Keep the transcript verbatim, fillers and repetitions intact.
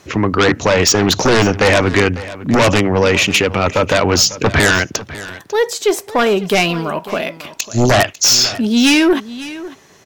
from a great place. And it was clear that they have a good, loving relationship, and I thought that was apparent. Let's just play a game real quick. Let's. You